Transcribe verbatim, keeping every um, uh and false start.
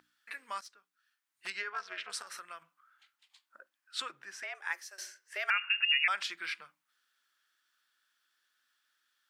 didn't master. He gave us Vishnu Sahasranam. So the same access, same Shri Krishna.